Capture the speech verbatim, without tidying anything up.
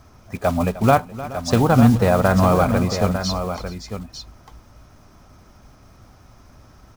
molecular, seguramente habrá nuevas revisiones.